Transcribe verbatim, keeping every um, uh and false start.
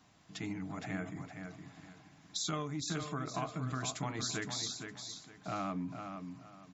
and what have you. So he says for in verse twenty-six, um,